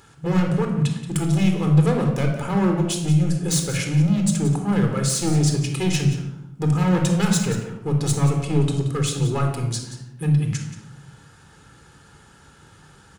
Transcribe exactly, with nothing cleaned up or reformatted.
More important, it would leave undeveloped that power which the youth especially needs to acquire by serious education, the power to master what does not appeal to the personal likings and interests.